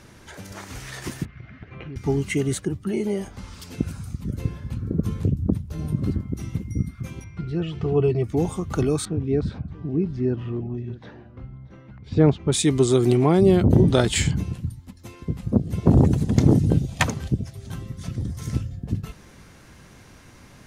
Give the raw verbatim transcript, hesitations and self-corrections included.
И получили скрепление. Вот. Держит довольно неплохо, колеса вес выдерживают. Всем спасибо за внимание, удачи!